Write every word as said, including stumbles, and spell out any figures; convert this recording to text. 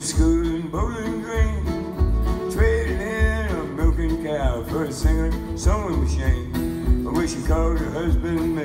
School Bowling Green, trading in a milking cow for a singer sewing machine. I wish she called her husband